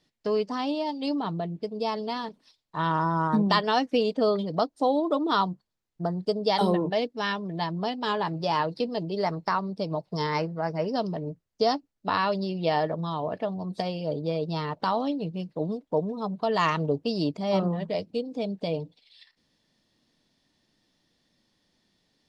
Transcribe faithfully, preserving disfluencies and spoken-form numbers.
Tôi thấy á, nếu mà mình kinh doanh á, à, người ta Ừ. nói phi thương thì bất phú, đúng không? Mình kinh doanh mình Ừ. mới mau mình làm mới mau làm giàu, chứ mình đi làm công thì một ngày và nghĩ là mình chết bao nhiêu giờ đồng hồ ở trong công ty rồi về nhà tối nhiều khi cũng cũng không có làm được cái gì thêm nữa Ừ. để kiếm thêm tiền.